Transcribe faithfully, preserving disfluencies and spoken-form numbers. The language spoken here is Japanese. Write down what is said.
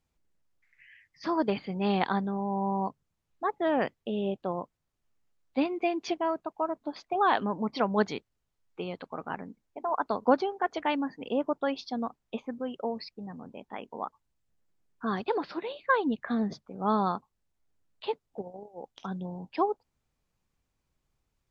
そうですね。あのーまず、えっと、全然違うところとしては、も、もちろん文字っていうところがあるんですけど、あと語順が違いますね。英語と一緒の エスブイオー 式なので、タイ語は。はい。でもそれ以外に関しては、結構、あの、共